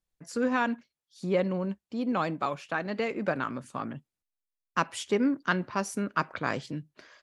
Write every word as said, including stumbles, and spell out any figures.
Zuhören. Hier nun die neuen Bausteine der Übernahmeformel. Abstimmen, anpassen, abgleichen.